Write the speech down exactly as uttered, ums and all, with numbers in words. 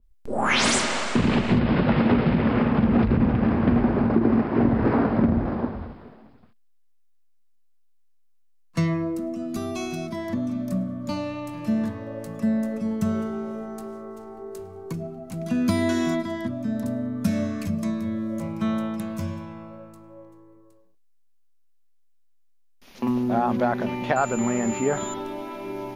I'm back on the cabin land here.